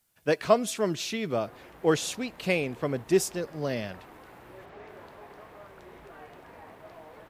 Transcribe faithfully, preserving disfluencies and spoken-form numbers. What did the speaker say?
that comes from Sheba, or sweet cane from a distant land.